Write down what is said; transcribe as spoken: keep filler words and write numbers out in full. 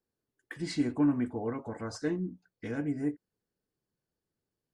Krisi ekonomiko orokorraz gain, hedabideek